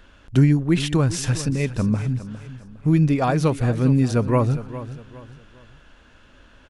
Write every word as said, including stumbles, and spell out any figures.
Do you wish to assassinate the man who in the eyes of heaven is a brother?